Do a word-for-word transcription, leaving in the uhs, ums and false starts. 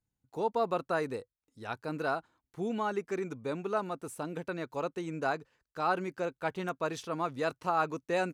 ಕೋಪ ಬರ್ತಾ ಇದೆ ಯಾಕಂದ್ರ ಭೂಮಾಲೀಕರಿಂದ್ ಬೆಂಬ್ಲ ಮತ್ ಸಂಘಟನೆಯ ಕೊರತೆಯಿಂದಾಗ್ ಕಾರ್ಮಿಕರ್ ಕಠಿಣ ಪರಿಶ್ರಮ ವ್ಯರ್ಥ ಆಗುತ್ತೆ ಅಂತ.